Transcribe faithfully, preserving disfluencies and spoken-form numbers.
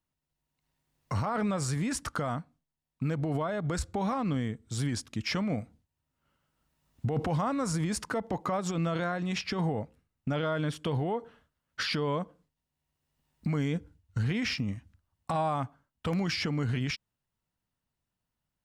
Гарна звістка не буває без поганої звістки. Чому? Бо погана звістка показує на реальність чого? На реальність того, що ми грішні. А тому, що ми грішні,